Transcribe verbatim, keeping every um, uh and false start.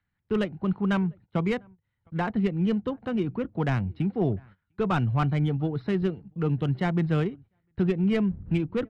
Tư lệnh Quân khu năm cho biết đã thực hiện nghiêm túc các nghị quyết của Đảng, Chính phủ, cơ bản hoàn thành nhiệm vụ xây dựng đường tuần tra biên giới, thực hiện nghiêm nghị quyết